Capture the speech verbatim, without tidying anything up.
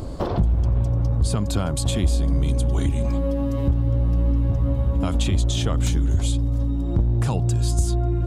Sometimes chasing means waiting. I've chased sharpshooters, cultists,